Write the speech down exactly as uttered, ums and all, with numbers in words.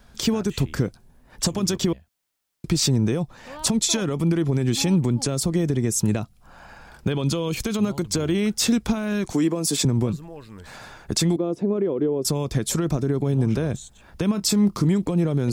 키워드 토크. 첫 번째 키워드 피싱인데요. 청취자 여러분들이 보내주신 문자 소개해드리겠습니다. 네, 먼저 휴대전화 끝자리 칠팔구이 번 쓰시는 분. 친구가 생활이 어려워서 대출을 받으려고 했는데 때마침 금융권이라면서